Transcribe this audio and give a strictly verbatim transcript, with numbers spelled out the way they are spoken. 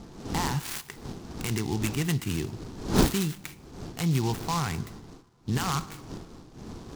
Ask, and it will be given to you. Seek, and you will find. Knock,